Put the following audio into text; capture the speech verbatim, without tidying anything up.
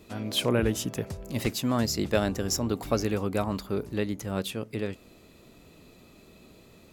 sur la laïcité. Effectivement, et c'est hyper intéressant de croiser les regards entre la littérature et la